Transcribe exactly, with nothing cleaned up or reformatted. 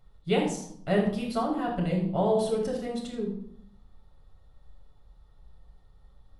Yes, and keeps on happening, all sorts of things too.